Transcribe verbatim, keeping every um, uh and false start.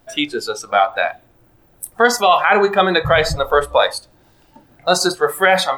teaches us about that. First of all, how do we come into Christ in the first place? Let's just refresh. I'm